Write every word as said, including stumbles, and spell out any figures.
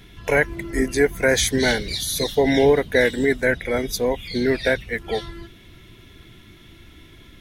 Trek is a freshman sophomore academy that runs off New Tech Echo.